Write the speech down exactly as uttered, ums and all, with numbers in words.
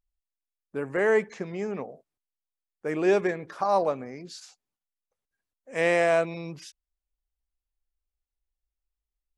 They're very communal. They live in colonies, and